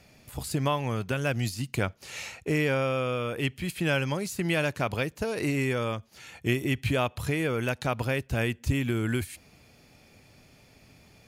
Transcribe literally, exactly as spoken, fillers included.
forcément euh, dans la musique. Et, euh, et puis finalement, il s'est mis à la cabrette. Et, euh, et, et puis après, euh, la cabrette a été le... le